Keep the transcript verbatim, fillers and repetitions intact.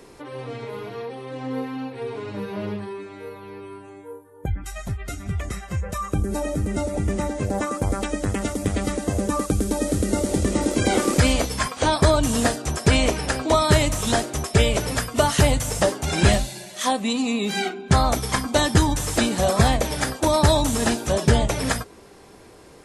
حبيبي اه بدوب في هواك وعمري فداك.